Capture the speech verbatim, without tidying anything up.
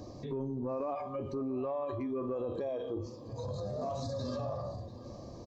व रहमतुल्लाहि व बरकातुहू।